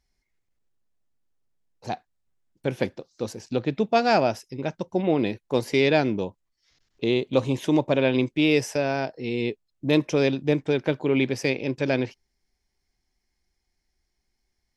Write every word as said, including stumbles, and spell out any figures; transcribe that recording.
O sea, perfecto. Entonces, lo que tú pagabas en gastos comunes, considerando eh, los insumos para la limpieza, eh, dentro del, dentro del cálculo del I P C, entre la energía